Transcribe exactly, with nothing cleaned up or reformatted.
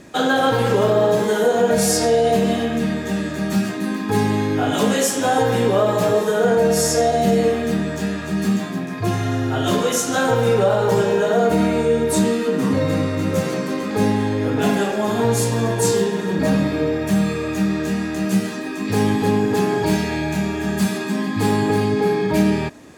I love you all the same. I'll always love you all the same. I'll always love you, I will love you to the moon. Come back once more to the moon.